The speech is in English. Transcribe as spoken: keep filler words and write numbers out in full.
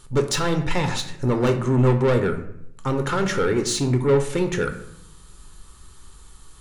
But time passed, and the light grew no brighter. On the contrary, it seemed to grow fainter.